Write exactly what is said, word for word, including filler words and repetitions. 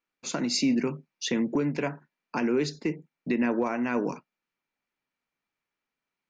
San Isidro se encuentra al oeste de Naguanagua.